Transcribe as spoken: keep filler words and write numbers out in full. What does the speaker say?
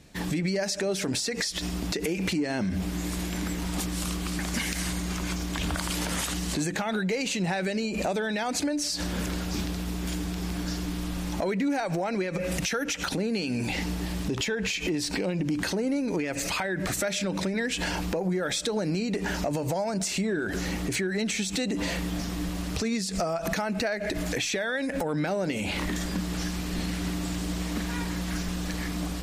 V B S goes from six to eight p.m. Does the congregation have any other announcements? Oh, we do have one. We have church cleaning. The church is going to be cleaning. We have hired professional cleaners, but we are still in need of a volunteer. If you're interested, please uh, contact Sharon or Melanie.